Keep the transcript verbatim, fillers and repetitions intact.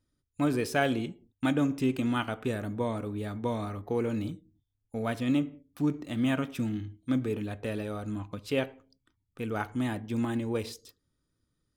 Moses Ali madong tye ki mwaka pyera aboro wiye aboro kulo ni owacho ni pud emito cung me bedo latelo i ot moko cik pi lwak me Adjumani West.